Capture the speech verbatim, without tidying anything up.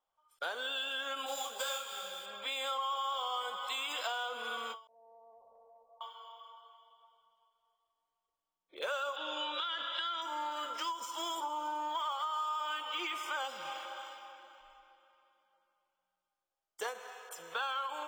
تتبعها